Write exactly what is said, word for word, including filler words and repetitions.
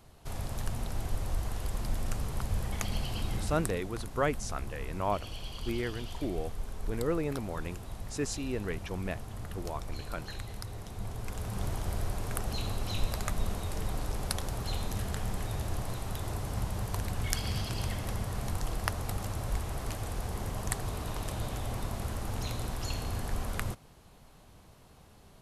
Sunday was a bright Sunday in autumn, clear and cool, when early in the morning, Sissy and Rachel met to walk in the country.